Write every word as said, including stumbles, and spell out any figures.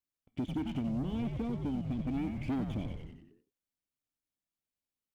To switch to my cell phone company, PureTalk.